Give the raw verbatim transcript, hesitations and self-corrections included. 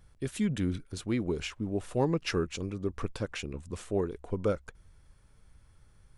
If you do as we wish, we will form a church under the protection of the fort at Quebec.